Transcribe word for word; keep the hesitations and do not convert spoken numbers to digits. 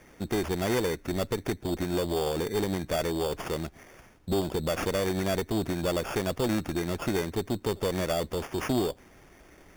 intese mai eletti, ma perché Putin lo vuole, elementare Watson. Dunque basterà eliminare Putin dalla scena politica in Occidente e tutto tornerà al posto suo.